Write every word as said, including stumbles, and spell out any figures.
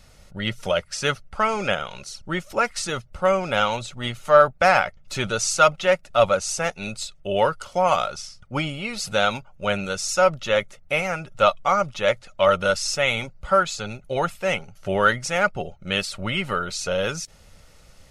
Reflexive pronouns. Reflexive pronouns refer back to the subject of a sentence or clause. We use them when the subject and the object are the same person or thing. For example, Miss Weaver says,